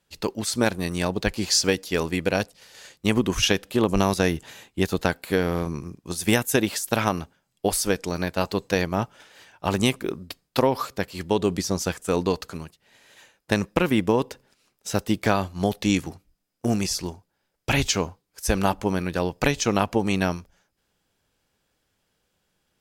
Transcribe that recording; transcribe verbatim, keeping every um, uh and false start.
týchto usmernení alebo takých svetiel vybrať. Nebudú všetky, lebo naozaj je to tak z viacerých strán osvetlené táto téma, ale niek- troch takých bodov by som sa chcel dotknúť. Ten prvý bod sa týka motívu, úmyslu. Prečo chcem napomenúť, alebo prečo napomínam